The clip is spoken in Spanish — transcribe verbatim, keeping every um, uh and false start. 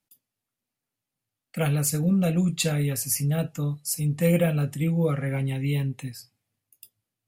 Tras la segunda lucha y asesinato se integra en la tribu a regañadientes.